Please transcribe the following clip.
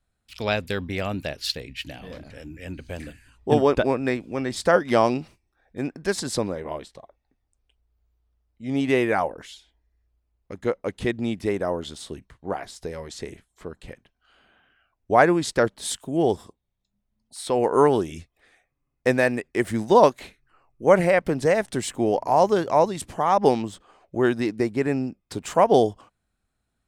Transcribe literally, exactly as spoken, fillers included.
glad they're beyond that stage now yeah. and, and independent. Well, when, when they when they start young, and this is something I've always thought, you need eight hours. A, a kid needs eight hours of sleep, rest, they always say, for a kid. Why do we start the school so early? And then if you look, what happens after school? All the all these problems where they, they get into trouble